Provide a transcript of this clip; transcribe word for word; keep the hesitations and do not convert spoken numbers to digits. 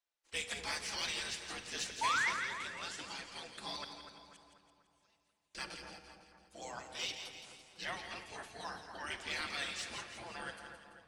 Taken by the audience participation, you can listen by phone call seven four eight zero one four four, or if you have a smartphone or